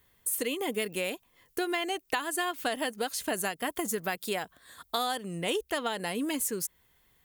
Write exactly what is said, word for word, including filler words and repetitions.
سری نگر گئے تو میں نے تازہ فرحت بخش فضا کا تجربہ کیا اور نئی توانائی محسوس کی۔